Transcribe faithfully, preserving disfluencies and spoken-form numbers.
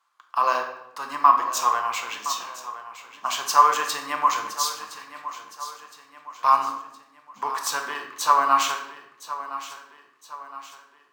Ale to nie ma być całe nasze życie. Nasze całe życie nie może być smutek. Pan Bóg chce, by całe nasze, całe nasze, całe nasze